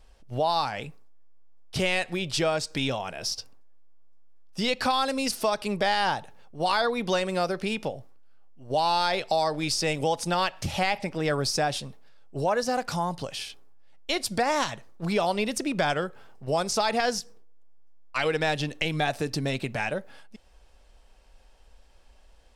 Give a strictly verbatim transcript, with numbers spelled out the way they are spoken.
Why can't we just be honest? The economy's fucking bad. Why are we blaming other people? Why are we saying, well, it's not technically a recession? What does that accomplish? It's bad. We all need it to be better. One side has, I would imagine, a method to make it better.